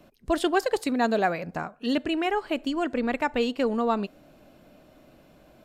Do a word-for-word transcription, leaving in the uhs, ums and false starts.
Por supuesto que estoy mirando la venta. El primer objetivo, el primer K P I que uno va a mirar